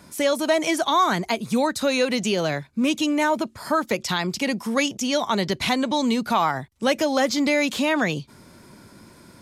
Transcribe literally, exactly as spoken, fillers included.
Sales event is on at your Toyota dealer, making now the perfect time to get a great deal on a dependable new car, like a legendary Camry.